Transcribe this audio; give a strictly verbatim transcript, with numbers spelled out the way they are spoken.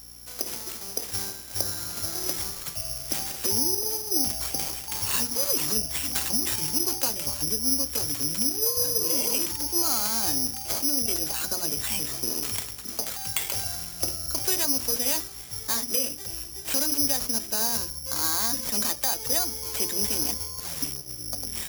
오, 아이고 이건 아무것도 익은 것도 아니고 안 익은 것도 아니고. 음. 왜? 조금만 씹는데도 과감하게 가야지. 커플 잘못 보세요? 아, 네. 결혼 준비하시나 보다. 아, 전 갔다 왔고요. 제 동생이요.